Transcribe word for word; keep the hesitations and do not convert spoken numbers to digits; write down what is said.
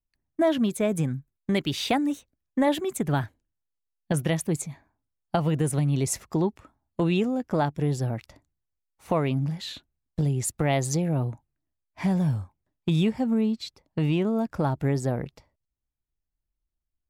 Нажмите один. На песчаный нажмите два. Здравствуйте. Вы дозвонились в клуб Villa Club Resort. For English, please press zero. Hello. You have reached Villa Club Resort.